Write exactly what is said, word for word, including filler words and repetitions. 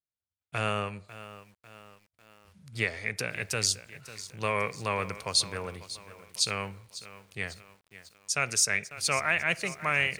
Um, yeah, it it does lower lower the possibility. So yeah, it's hard to say. So I, I think my